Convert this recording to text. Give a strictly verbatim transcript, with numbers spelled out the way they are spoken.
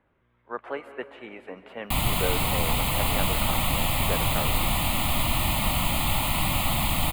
Replace the T's in Tim Tebow's name with any other consonant instead of Harvey.